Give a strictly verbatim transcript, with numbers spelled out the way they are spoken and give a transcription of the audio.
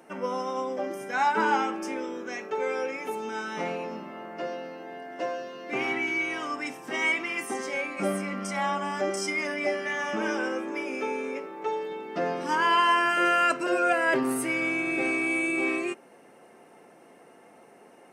I won't stop till that girl is mine. Baby, you'll be famous, chase you down until you love me. Paparazzi.